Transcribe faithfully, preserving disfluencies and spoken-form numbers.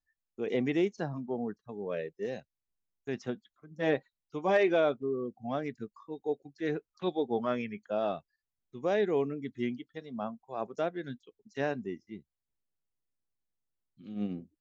그 에미레이트 항공을 타고 와야 돼. 그 저 근데 두바이가 그 공항이 더 크고 국제 커버 공항이니까 두바이로 오는 게 비행기 편이 많고 아부다비는 조금 제한되지. 음.